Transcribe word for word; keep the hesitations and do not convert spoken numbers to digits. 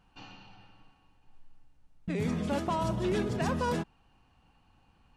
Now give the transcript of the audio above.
Things that bother you never